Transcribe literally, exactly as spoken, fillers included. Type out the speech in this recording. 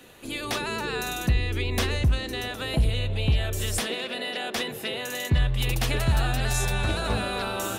You out every night but never hit me up, just living it up and filling up your cup.